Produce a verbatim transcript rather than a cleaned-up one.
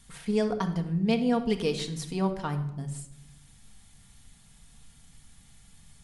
feel under many obligations for your kindness.